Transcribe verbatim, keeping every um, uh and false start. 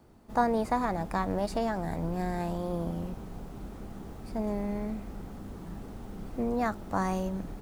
ตอนนี้สถานการณ์ไม่ใช่อย่างนั้นไงฉันฉันอยากไป